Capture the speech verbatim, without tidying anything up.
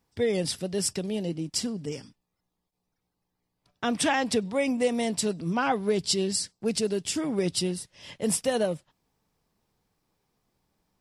experience for this community to them. I'm trying to bring them into my riches, which are the true riches, instead of